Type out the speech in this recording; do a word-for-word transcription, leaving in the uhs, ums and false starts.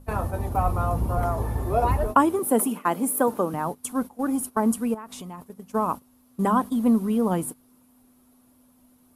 seventy-five miles per hour. Ivan says he had his cell phone out to record his friend's reaction after the drop, not even realizing